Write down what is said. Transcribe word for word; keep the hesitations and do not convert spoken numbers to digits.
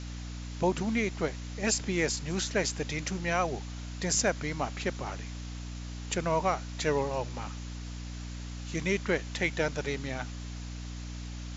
ဗုဒ္ဓဟူးနေ့အတွက် เอส บี เอส News Flash သတင်းထူးများကိုတင်ဆက်ပေးမှာဖြစ်ပါတယ်ကျွန်တော်က Gerald အောင်ပါယနေ့အတွက်ထိပ်တန်းသတင်းများ